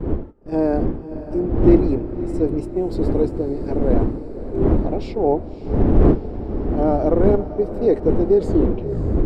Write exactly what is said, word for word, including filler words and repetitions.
э, интерим совместим с устройствами рэм. Хорошо. рэм Prefect — это версия